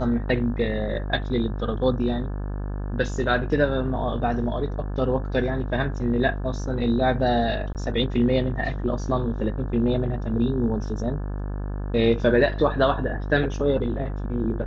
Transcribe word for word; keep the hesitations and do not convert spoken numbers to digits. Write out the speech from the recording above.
محتاج أكل للدرجة دي يعني. بس بعد كده ما- بعد ما قريت أكتر وأكتر يعني فهمت إن لأ، أصلا اللعبة سبعين في المية منها أكل أصلا وثلاثين في المية منها تمرين والتزام. آه، فبدأت واحدة واحدة أهتم شوية بالأكل،